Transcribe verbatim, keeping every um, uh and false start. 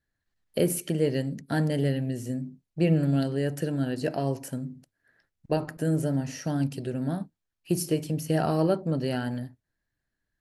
Eskilerin, annelerimizin bir numaralı yatırım aracı altın. Baktığın zaman şu anki duruma hiç de kimseye ağlatmadı yani.